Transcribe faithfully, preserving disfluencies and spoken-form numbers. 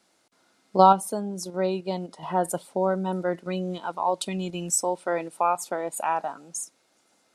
Lawson's reagent has a four-membered ring of alternating sulfur and phosphorus atoms.